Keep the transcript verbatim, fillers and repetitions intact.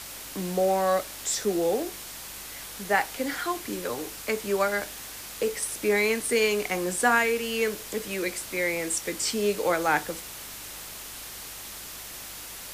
more tool that can help you if you are experiencing anxiety, if you experience fatigue or lack of